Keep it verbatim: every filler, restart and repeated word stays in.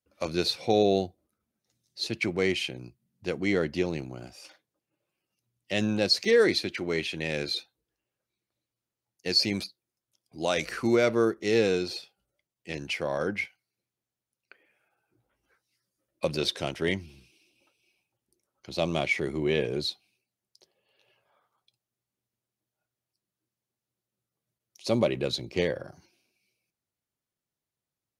of this whole situation that we are dealing with. And the scary situation is, it seems like whoever is in charge of this country, because I'm not sure who is, somebody doesn't care.